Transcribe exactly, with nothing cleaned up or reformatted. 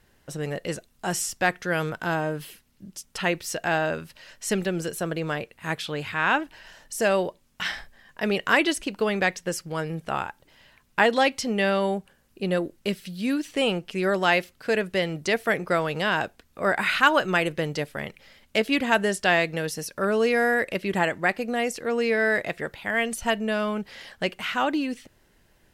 something that is a spectrum of types of symptoms that somebody might actually have. So, I mean, I just keep going back to this one thought. I'd like to know, you know, if you think your life could have been different growing up, or how it might have been different. If you'd had this diagnosis earlier, if you'd had it recognized earlier, if your parents had known, like, how do you th-